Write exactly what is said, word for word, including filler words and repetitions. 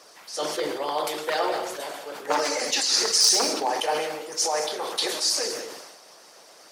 something wrong in Bell? Is that what? Well, it just it seemed like. I mean, it's like, you know, give us the